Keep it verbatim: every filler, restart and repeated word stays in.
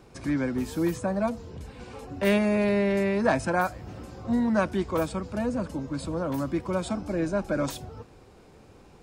Iscrivervi su Instagram e dai, sarà una piccola sorpresa con questo modello, una piccola sorpresa, però